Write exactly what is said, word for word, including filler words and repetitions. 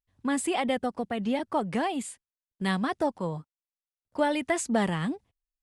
Masih ada Tokopedia kok guys. Nama toko, kualitas barang,